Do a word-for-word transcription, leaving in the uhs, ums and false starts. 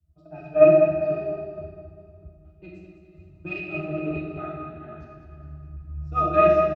as well. So it's very comfortable environment. So guys,